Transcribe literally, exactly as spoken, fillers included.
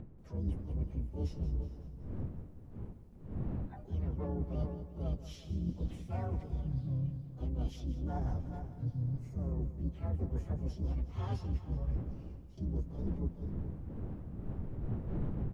She had a passion for it. She was able to